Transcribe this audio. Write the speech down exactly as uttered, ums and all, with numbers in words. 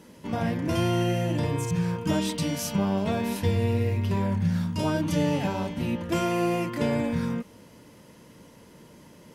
My mitten's much too small, I figure one day I'll be bigger.